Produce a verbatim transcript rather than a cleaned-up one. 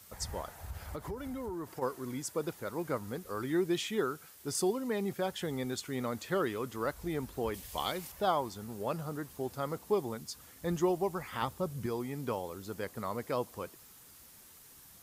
spot. According to a report released by the federal government earlier this year, the solar manufacturing industry in Ontario directly employed five thousand one hundred full-time equivalents and drove over half a billion dollars of economic output.